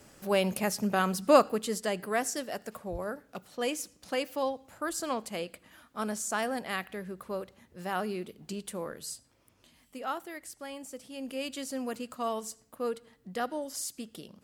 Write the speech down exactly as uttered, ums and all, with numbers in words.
Wayne Kestenbaum's book, which is digressive at the core, a place, playful, personal take on a silent actor who, quote, valued detours. The author explains that he engages in what he calls, quote, double speaking,